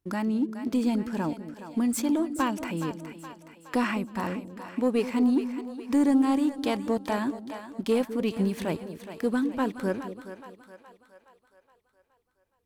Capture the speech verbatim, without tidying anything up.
मुगानि डिजाइनफोराव मोनसेल' पाल थायो, गाहाय पाल, बबेखानि दोरोङारि केटबटा गेफ रिगनिफ्राय गोबां पालफोर